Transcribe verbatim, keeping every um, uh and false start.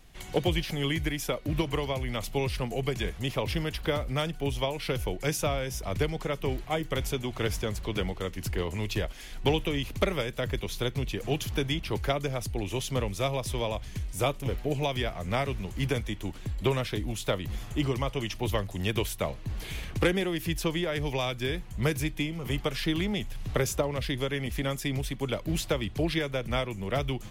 Opoziční lídri sa udobrovali na spoločnom obede. Michal Šimečka naň pozval šéfov es a es a demokratov aj predsedu kresťansko-demokratického hnutia. Bolo to ich prvé takéto stretnutie odvtedy, čo ká dé há spolu so Smerom zahlasovala za dve pohlavia a národnú identitu do našej ústavy. Igor Matovič pozvánku nedostal. Premiérovi Ficovi a jeho vláde medzi tým vyprší limit. Pre stav našich verejných financií musí podľa ústavy požiadať Národnú radu